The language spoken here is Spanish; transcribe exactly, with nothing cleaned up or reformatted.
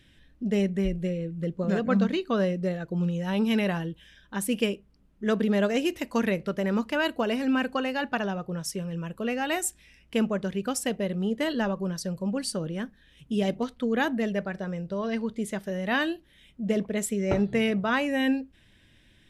de, de, de, del pueblo de Puerto Rico, de, de la comunidad en general. Así que lo primero que dijiste es correcto. Tenemos que ver cuál es el marco legal para la vacunación. El marco legal es que en Puerto Rico se permite la vacunación compulsoria y hay posturas del Departamento de Justicia Federal, del presidente Biden,